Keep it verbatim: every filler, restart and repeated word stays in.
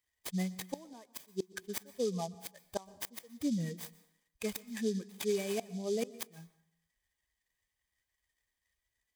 meant four nights a week for several months at dances and dinners, getting home at three a.m. or later.